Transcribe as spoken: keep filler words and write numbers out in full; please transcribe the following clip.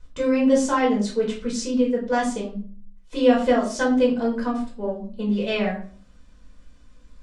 During the silence which preceded the blessing, Thea felt something uncomfortable in the air.